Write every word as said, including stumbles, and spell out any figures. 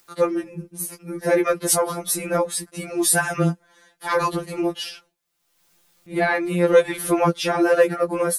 من تقريبا تسعة وخمسين أو ستين مساهمة في حاجة وتلاتين ماتش. يعني الراجل في ماتش على لجنة جون